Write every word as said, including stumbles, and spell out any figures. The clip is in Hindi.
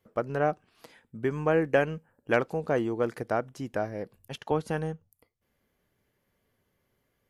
पंद्रह विंबलडन लड़कों का युगल खिताब जीता है। नेक्स्ट क्वेश्चन है